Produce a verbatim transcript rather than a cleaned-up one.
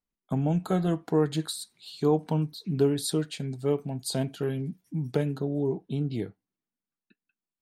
Among other projects, he opened the Research and Development Centre in Bengaluru, India.